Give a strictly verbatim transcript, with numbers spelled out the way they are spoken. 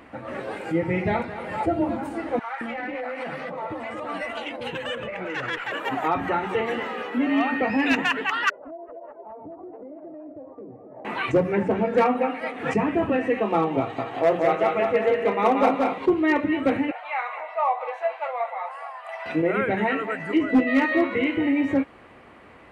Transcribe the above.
ये बेटा जब वहाँ से कमा के आए हैं आप जानते हैं मेरी बहन जब मैं समझ जाऊंगा ज्यादा पैसे कमाऊंगा और ज्यादा पैसे जब कमाऊंगा तो मैं अपनी बहन की आंखों का ऑपरेशन करवा पाऊंगा। मेरी बहन इस दुनिया को देख नहीं सकती।